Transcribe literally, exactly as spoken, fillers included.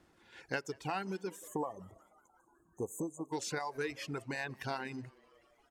At the time of the flood, the physical salvation of mankind